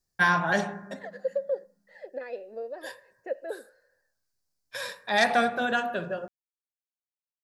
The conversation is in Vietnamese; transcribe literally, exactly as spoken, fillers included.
À vậy. Này mới bảo trật tự. Ê, tôi tôi đang tưởng tượng